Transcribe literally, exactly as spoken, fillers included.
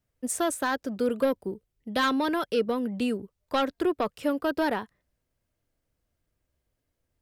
ସାତ ଦୁର୍ଗକୁ ଡାମନ ଏବଂ ଡିଉ କର୍ତ୍ତୃପକ୍ଷଙ୍କ ଦ୍ୱାରା